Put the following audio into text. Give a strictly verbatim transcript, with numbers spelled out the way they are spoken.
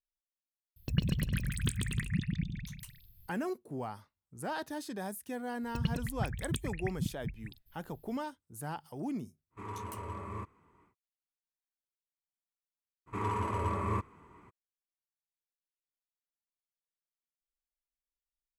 A nan kuwa za a tashi da hasken rana har zuwa ƙarfe goma sha biyu, haka kuma za a wuni.